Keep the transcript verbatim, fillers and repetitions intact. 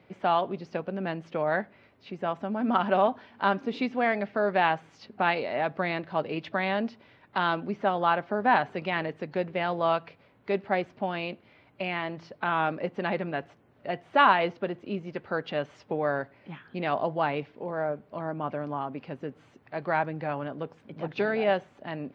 Salt. We just opened the men's store. She's also my model. Um, so she's wearing a fur vest by a brand called H Brand. Um, we sell a lot of fur vests. Again, it's a good veil look, good price point, and um, it's an item that's it's sized, but it's easy to purchase for yeah. you know, a wife or a or a mother-in-law, because it's a grab and go, and it looks it luxurious and